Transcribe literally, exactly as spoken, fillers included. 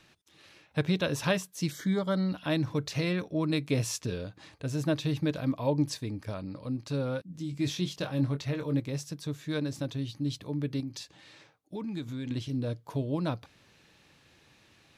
Herr Peter, es heißt, Sie führen ein Hotel ohne Gäste. Das ist natürlich mit einem Augenzwinkern. Und äh, die Geschichte, ein Hotel ohne Gäste zu führen, ist natürlich nicht unbedingt ungewöhnlich in der Corona-Pandemie.